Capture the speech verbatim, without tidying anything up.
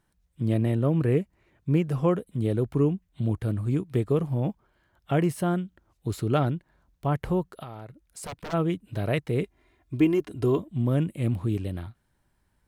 ᱧᱮᱱᱮᱞᱚᱢ ᱨᱮ ᱢᱤᱫᱦᱚᱲ ᱧᱮᱞᱩᱯᱨᱩᱢ ᱢᱩᱴᱷᱟᱹᱱ ᱦᱩᱭᱩᱜ ᱵᱮᱜᱚᱨ ᱦᱚᱸ ᱟᱹᱲᱤᱥᱟᱱ, ᱩᱥᱩᱞᱟᱱ ᱯᱟᱴᱷᱚᱠ ᱟᱨ ᱥᱟᱯᱲᱟᱣᱤᱪ ᱫᱟᱨᱟᱭᱛᱮ ᱵᱤᱱᱤᱛ ᱫᱚ ᱢᱟᱹᱱ ᱮᱢ ᱦᱩᱭ ᱞᱮᱱᱟ ᱾